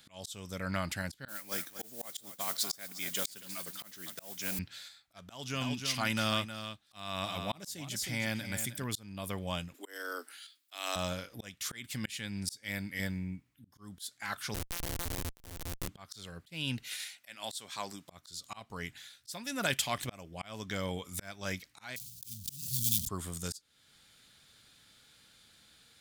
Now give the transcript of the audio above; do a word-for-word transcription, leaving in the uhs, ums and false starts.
also that are non-transparent. Like Overwatch loot boxes had to be adjusted in other countries, Belgium, uh, Belgium, Belgium, China. China uh, uh, I want to say Japan, Japan, and I think there was another one where uh, like trade commissions and and groups actually loot boxes are obtained, and also how loot boxes operate. Something that I talked about a while ago that like I didn't have any proof of this.